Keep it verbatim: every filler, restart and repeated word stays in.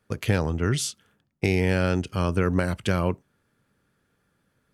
calendars, and uh, they're mapped out